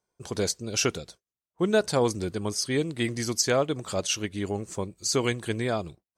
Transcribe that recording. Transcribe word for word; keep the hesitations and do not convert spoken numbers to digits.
Protesten erschüttert. Hunderttausende demonstrieren gegen die sozialdemokratische Regierung von Zorin Grindeanu.